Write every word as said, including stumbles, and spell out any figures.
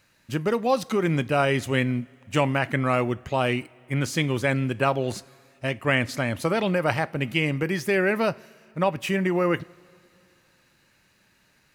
But it was good in the days when John McEnroe would play in the singles and the doubles at Grand Slam. So that'll never happen again. But is there ever an opportunity where we